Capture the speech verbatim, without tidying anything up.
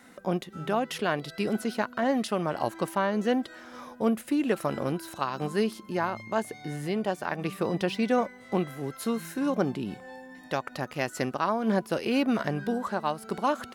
und Deutschland, die uns sicher allen schon mal aufgefallen sind. Und viele von uns fragen sich, ja, was sind das eigentlich für Unterschiede und wozu führen die? Doktor Kerstin Braun hat soeben ein Buch herausgebracht,